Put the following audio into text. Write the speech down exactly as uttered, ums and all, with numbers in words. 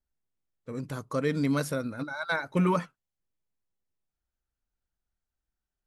طب انت هتقارني مثلا، انا انا كل واحد.